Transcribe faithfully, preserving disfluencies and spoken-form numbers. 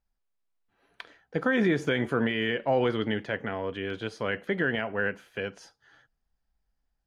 The craziest thing for me, always with new technology, is just like figuring out where it fits.